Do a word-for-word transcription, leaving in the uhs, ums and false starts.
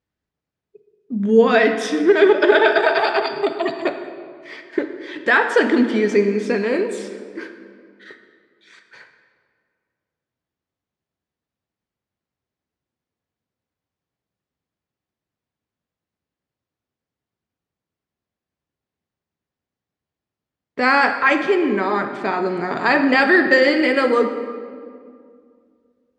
What? That's a confusing sentence. That I cannot fathom that. I've never been in a lo